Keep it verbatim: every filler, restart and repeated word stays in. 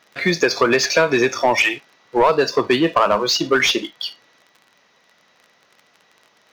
accuse d'être l'esclave des étrangers, voire d'être payé par la Russie bolchevique.